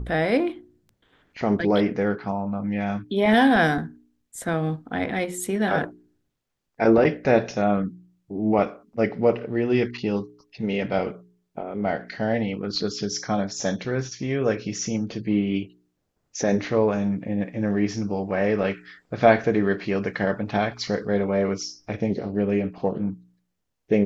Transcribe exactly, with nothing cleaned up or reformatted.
Okay. Trump Like, light, they're calling them. Yeah. yeah. So I I see I, that. I like that. Um, what like what really appealed to me about uh, Mark Carney was just his kind of centrist view. Like he seemed to be central in, in in a reasonable way. Like the fact that he repealed the carbon tax right right away was, I think, a really important thing